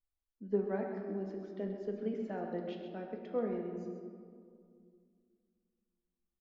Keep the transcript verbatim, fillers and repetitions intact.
The wreck was extensively salvaged by Victorians.